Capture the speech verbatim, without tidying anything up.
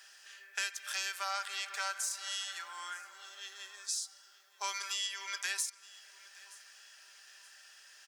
et prevaricationis omnium des